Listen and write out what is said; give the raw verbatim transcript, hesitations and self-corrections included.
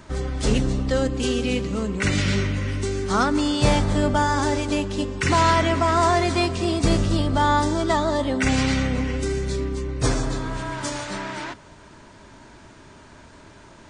তীর ধনু আমি একবার দেখি বারবার দেখি দেখি বাংলার মুখ।